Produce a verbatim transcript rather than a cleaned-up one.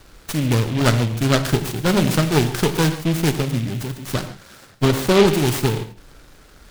部门污染，我们就要课税。但是你相对于课跟低税分离原则之下，我收了这个税，